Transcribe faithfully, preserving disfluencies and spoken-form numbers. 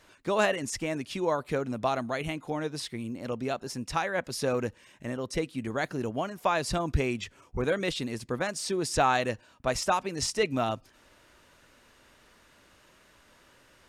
Go ahead and scan the Q R code in the bottom right-hand corner of the screen. It'll be up this entire episode, and it'll take you directly to one in five's homepage, where their mission is to prevent suicide by stopping the stigma